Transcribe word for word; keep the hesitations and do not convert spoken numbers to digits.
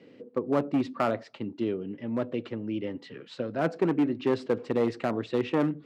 but what these products can do and, and what they can lead into. So that's going to be the gist of today's conversation.